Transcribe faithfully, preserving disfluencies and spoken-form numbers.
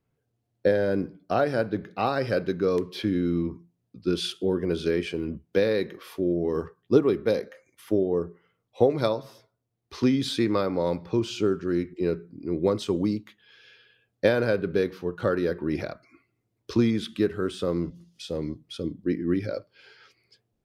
And I had to I had to go to this organization and beg for, literally beg for home health. Please see my mom post-surgery, you know, once a week. And I had to beg for cardiac rehab. Please get her some some some re- rehab.